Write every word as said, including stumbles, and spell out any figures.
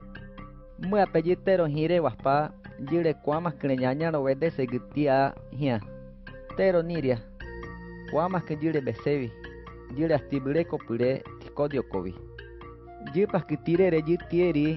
มื่อไปยึดเตโรฮีเรวัปะยืดเล็กกว่ามาเกลียญาโนเวเดเซกติอาเฮียเตโรนีเรียกว่ามาเกยืดเล็กเบเซวิยืดเล็กติบุเรโคปุเรทิโคดิโอโควิยืดปักติเรเรยืดเตียรี